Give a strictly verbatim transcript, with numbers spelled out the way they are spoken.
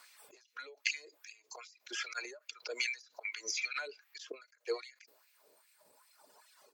es bloque de constitucionalidad, pero también es convencional, es una categoría que